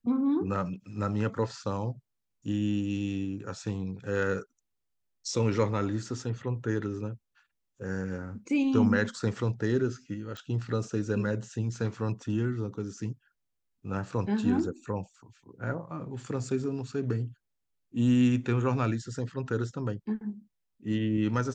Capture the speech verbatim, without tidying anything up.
Uhum. na, na minha profissão. E, assim, é, são jornalistas sem fronteiras, né? Tem o Sim. Médicos Sem Fronteiras, que eu acho que em francês é Médecins Sans Frontières, uma coisa assim. Não é Frontiers, é, Uhum. Fron, é o francês eu não sei bem. E tem o Jornalistas Sem Fronteiras também. Uhum. E, mas